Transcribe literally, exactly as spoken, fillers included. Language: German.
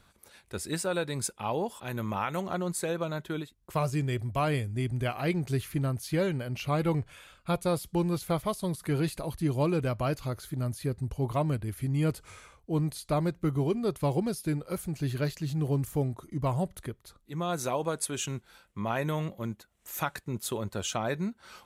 Das ist allerdings auch eine Mahnung an uns selber natürlich. Quasi nebenbei, neben der eigentlich finanziellen Entscheidung, hat das Bundesverfassungsgericht auch die Rolle der beitragsfinanzierten Programme definiert und damit begründet, warum es den öffentlich-rechtlichen Rundfunk überhaupt gibt. Immer sauber zwischen Meinung und Fakten zu unterscheiden